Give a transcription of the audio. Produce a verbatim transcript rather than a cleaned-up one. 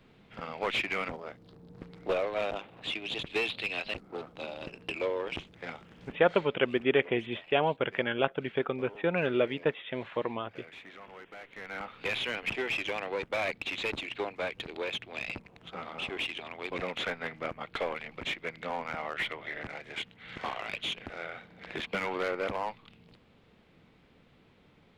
Uh, what's she doing over there? Well, uh, she was just visiting, I think, with uh, Dolores. Yeah. Scienziato potrebbe dire che esistiamo perché nell'atto di fecondazione e nella vita ci siamo formati. She's on her way back here now? Yes, sir, I'm sure she's on her way back. She said she was going back to the West Wing. So uh, I'm sure she's on her way well, back. Well, don't say anything about my calling you, but she's been gone an hour or so here, and I just... All right, sir. Uh, it's been over there that long?